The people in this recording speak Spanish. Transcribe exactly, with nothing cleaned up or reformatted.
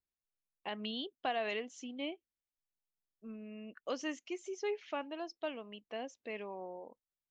A mí, para ver el cine, mm, o sea, es que sí soy fan de las palomitas, pero